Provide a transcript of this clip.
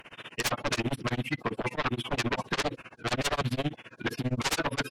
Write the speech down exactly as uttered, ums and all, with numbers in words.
et ça prend des listes magnifiques, franchement, la notion des mortels, la mélodie, c'est une valeur, en fait,